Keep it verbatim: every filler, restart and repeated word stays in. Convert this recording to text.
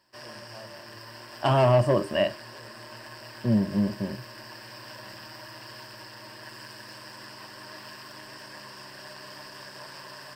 ああ、そうですね。うんうんうん。